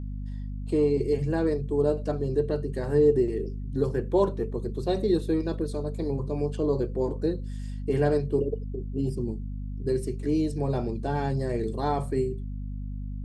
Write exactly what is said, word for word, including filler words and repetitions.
que es la aventura también de practicar de, de los deportes, porque tú sabes que yo soy una persona que me gusta mucho los deportes, es la aventura del ciclismo, del ciclismo, la montaña, el rafting.